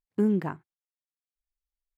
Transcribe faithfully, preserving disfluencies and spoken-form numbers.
運河。